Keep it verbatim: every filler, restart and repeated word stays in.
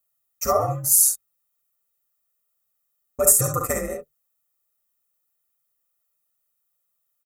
drugs. Let's duplicate it.